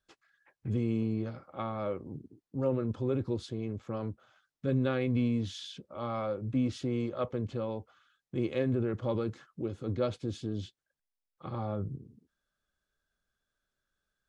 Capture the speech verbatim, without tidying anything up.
the uh, Roman political scene from the nineties uh, B C up until the end of the Republic with Augustus's uh,